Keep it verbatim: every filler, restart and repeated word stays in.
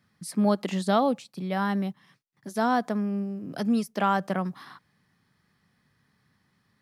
смотришь за учителями, за там администратором.